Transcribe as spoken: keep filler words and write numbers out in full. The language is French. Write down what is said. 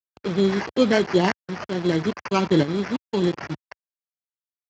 Régis Obadia conserve la victoire de la musique pour le titre.